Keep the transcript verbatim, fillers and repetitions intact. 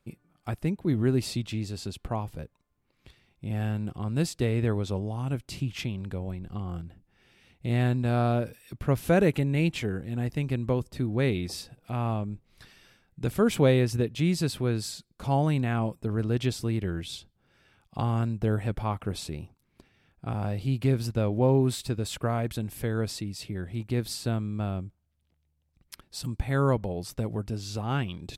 I think we really see Jesus as prophet. And on this day, there was a lot of teaching going on, and uh, prophetic in nature, and I think in both two ways. Um, the first way is that Jesus was calling out the religious leaders on their hypocrisy. Uh, he gives the woes to the scribes and Pharisees here. He gives some uh, some parables that were designed